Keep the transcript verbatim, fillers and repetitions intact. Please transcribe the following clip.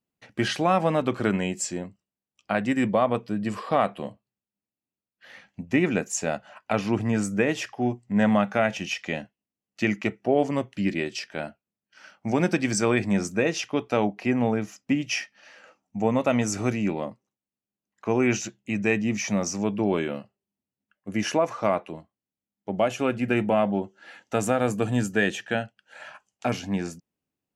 Пішла вона до криниці, а дід і баба тоді в хату. Дивляться, аж у гніздечку нема качечки, тільки повно пір'ячка. Вони тоді взяли гніздечко та укинули в піч, воно там і згоріло. Коли ж іде дівчина з водою, війшла в хату, побачила діда й бабу, та зараз до гніздечка, аж гніздечко